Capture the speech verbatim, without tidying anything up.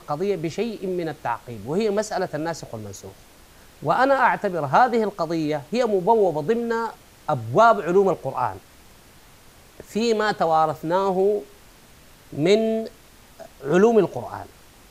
قضية بشيء من التعقيد، وهي مسألة الناسخ والمنسوخ. وأنا أعتبر هذه القضية هي مبوبة ضمن أبواب علوم القرآن فيما توارثناه من علوم القرآن.